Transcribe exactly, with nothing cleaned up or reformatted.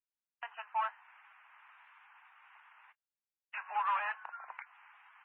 Attention four. two four, go ahead.